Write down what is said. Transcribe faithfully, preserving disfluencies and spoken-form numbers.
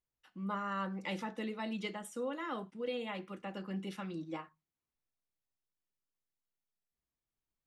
Ma mm, hai fatto le valigie da sola oppure hai portato con te famiglia?